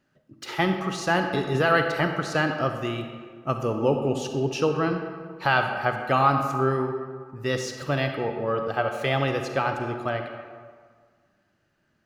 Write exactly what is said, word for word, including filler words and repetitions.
ten percent, is that right? ten percent of the of the local school children have have gone through this clinic, or, or have a family that's gone through the clinic